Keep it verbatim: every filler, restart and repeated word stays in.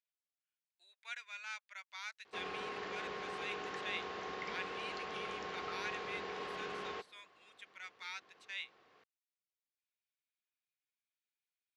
ऊपर वाला प्रपात जमीन पर खसैत छै आ नीलगिरी पहाड़ में दोसर सबसँ ऊंच प्रपात छै।